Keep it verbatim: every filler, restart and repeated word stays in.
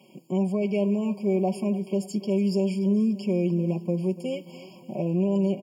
On voit également que la fin du plastique à usage unique, il ne l'a pas voté. Euh, nous, on est